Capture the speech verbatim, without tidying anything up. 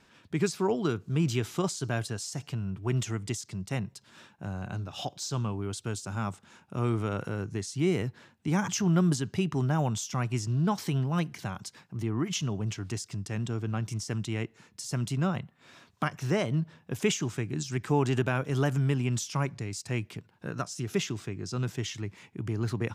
Because for all the media fuss about a second winter of discontent uh, and the hot summer we were supposed to have over uh, this year, the actual numbers of people now on strike is nothing like that of the original winter of discontent over nineteen seventy-eight to seventy-nine. Back then, official figures recorded about eleven million strike days taken. Uh, that's the official figures. Unofficially, it would be a little bit